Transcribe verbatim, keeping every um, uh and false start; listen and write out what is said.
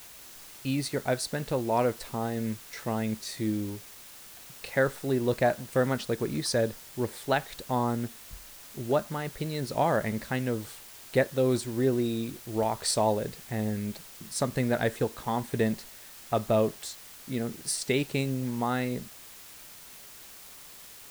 easier. I've spent a lot of time trying to carefully look at, very much like what you said, reflect on what my opinions are and kind of get those really rock solid and something that I feel confident about, you know, staking my